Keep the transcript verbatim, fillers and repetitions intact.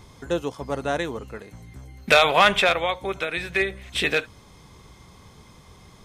ډزو خبرداري ورکړې. د افغان چارواکو دریځ دی چې د